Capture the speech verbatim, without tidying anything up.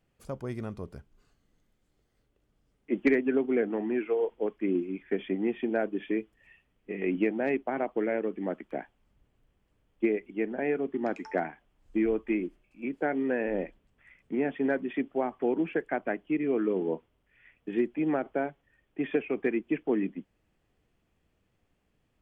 αυτά που έγιναν τότε. Ε, κύριε Αγγελόπουλε, νομίζω ότι η χθεσινή συνάντηση ε, γεννάει πάρα πολλά ερωτηματικά. Και γεννάει ερωτηματικά διότι ήταν ε, μια συνάντηση που αφορούσε κατά κύριο λόγο ζητήματα της εσωτερικής πολιτικής.